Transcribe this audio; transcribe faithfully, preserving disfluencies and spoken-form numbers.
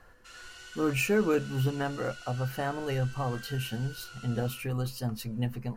Lord Sherwood was a member of a family of politicians, industrialists and significant